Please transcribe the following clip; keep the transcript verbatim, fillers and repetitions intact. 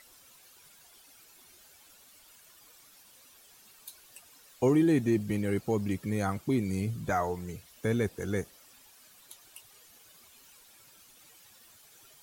Orílẹ̀-èdè Benin Republic ni à ń pè ní Dahomey tẹ́lẹ̀tẹ́lẹ̀.